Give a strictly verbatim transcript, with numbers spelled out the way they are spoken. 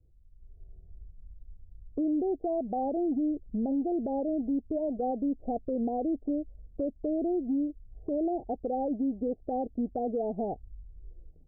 इंदे बारें गी मंगलबारें दीपिया गादी छापेमारी च ते तेरें गी सोलह अप्रैल गी गिरफ्तार किया गया है।